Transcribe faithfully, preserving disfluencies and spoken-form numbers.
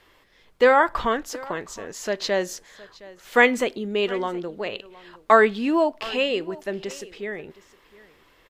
There are consequences, such as friends that you made along the way. Are you okay with them disappearing?